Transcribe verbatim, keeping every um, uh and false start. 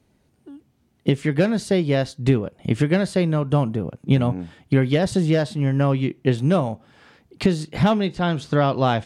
if you're going to say yes, do it. If you're going to say no, don't do it. You know, mm-hmm. your yes is yes and your no is no. Because how many times throughout life